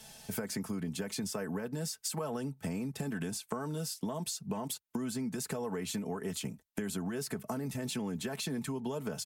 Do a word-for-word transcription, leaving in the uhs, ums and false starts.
Effects include injection site redness, swelling, pain, tenderness, firmness, lumps, bumps, bruising, discoloration, or itching. There's a risk of unintentional injection into a blood vessel.